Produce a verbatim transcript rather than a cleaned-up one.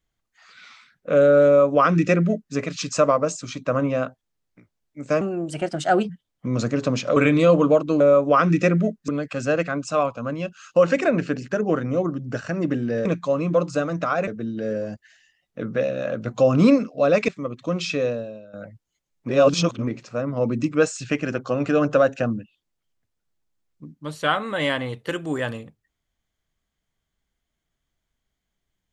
أه وعندي تربو ذاكرت شيت سبعه بس وشيت ثمانيه، فاهم؟ ذاكرته مش قوي. مذاكرته مش قوي. والرينيوبل برضو أه وعندي تربو كذلك عندي سبعه وثمانيه. هو الفكره ان في التربو والرينيوبل بتدخلني بالقوانين برضو زي ما انت عارف بال ب- بقوانين، ولكن ما بتكونش هي اوتوميكت، فاهم؟ هو بيديك بس فكره القانون كده وانت بقى تكمل. بس يا عم يعني التربو يعني